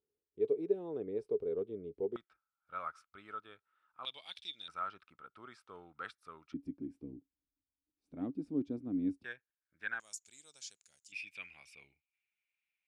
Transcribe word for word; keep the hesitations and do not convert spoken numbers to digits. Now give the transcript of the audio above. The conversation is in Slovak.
Je to ideálne miesto pre rodinný pobyt, relax v prírode alebo aktívne zážitky pre turistov, bežcov či cyklistov. Strávte svoj čas na mieste, kde na vás príroda šepká tisícom hlasov.